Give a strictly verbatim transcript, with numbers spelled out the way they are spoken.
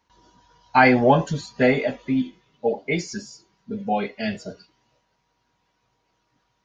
“I want to stay at the Oasis,” the boy answered.